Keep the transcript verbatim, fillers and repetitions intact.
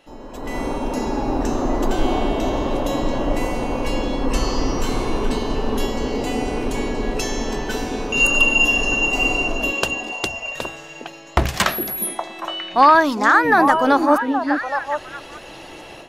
おい、なんなんだこの放送。